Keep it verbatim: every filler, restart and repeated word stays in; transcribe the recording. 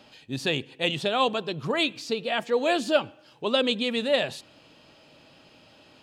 You see, and you said, oh, but the Greeks seek after wisdom. Well, let me give you this.